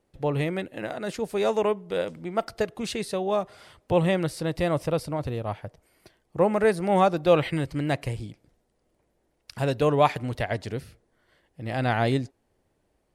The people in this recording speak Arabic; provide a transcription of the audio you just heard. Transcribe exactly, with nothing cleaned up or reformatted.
بول هيمن أنا أشوفه يضرب بمقتل كل شيء سواه بول هيمن السنتين أو الثلاث سنوات اللي راحت. رومان رينز مو هذا الدور اللي إحنا نتمناه كهيل، هذا الدور واحد متعجرف، يعني أنا عايلت